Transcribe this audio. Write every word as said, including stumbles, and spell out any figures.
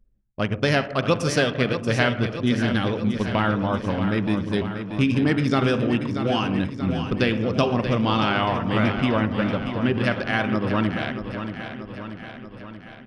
Like if they have, like let's just say, okay, that they have the season now with Byron Marshall, and maybe they, he, maybe he's not available week one, but they don't want to put him on I R. Maybe P R N brings up, or maybe they have to add another running back.